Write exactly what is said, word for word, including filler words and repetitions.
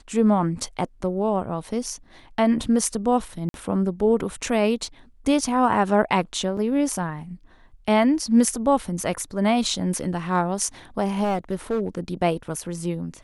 Drummond at the War Office, and Mister Boffin from the Board of Trade did, however, actually resign, and Mister Boffin's explanations in the House were heard before the debate was resumed.